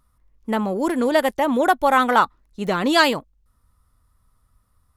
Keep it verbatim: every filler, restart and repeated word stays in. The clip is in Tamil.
நம்ம ஊரு நூலகத்த மூடப் போறாங்களாம், இது அநியாயம்.